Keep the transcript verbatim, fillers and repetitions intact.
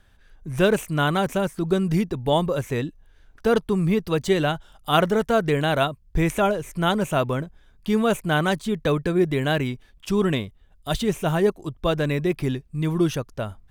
जर स्नानाचा सुगंधित बॉम्ब असेल, तर तुम्ही त्वचेला आर्द्रता देणारा फेसाळ स्नानसाबण किंवा स्नानाची टवटवी देणारी चूर्णे अशी सहायक उत्पादने देखील निवडू शकता.